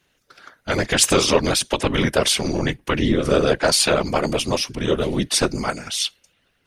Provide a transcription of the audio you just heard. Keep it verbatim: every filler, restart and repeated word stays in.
En aquestes zones pot habilitar-se un únic període de caça amb armes no superior a huit setmanes.